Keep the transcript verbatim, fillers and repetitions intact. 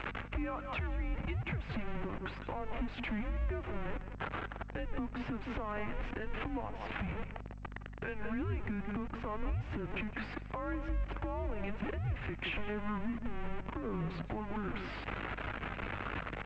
We ought to read interesting books on history and government, and books of science and philosophy. And really good books on those subjects are as enthralling as any fiction ever written in prose or verse.